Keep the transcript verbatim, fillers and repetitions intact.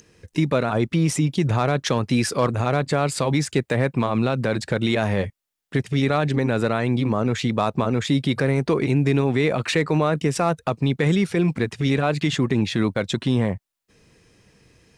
व्यक्ति पर आईपीसी की धारा चौंतीस और धारा चार सौ बीस के तहत मामला दर्ज कर लिया है। पृथ्वीराज में नजर आएंगी मानुषी। बात मानुषी की करें तो इन दिनों वे अक्षय कुमार के साथ अपनी पहली फिल्म पृथ्वीराज की शूटिंग शुरू कर चुकी हैं।